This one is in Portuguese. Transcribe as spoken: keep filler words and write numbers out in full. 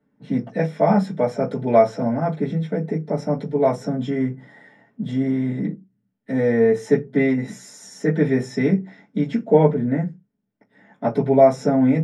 que é fácil passar a tubulação lá, porque a gente vai ter que passar uma tubulação de, de é, C P, C P V C e de cobre, né? A tubulação